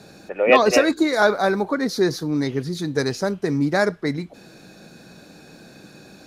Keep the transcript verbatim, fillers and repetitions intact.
Lo voy a no, tener... ¿sabés qué? A, a lo mejor ese es un ejercicio interesante, mirar películas